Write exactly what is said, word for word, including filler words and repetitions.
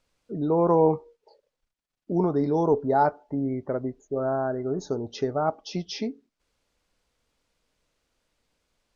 Il loro, uno dei loro piatti tradizionali così sono i cevapcici,